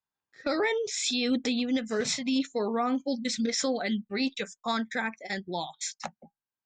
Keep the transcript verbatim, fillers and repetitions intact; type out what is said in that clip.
Curran sued the university for wrongful dismissal and breach of contract and lost.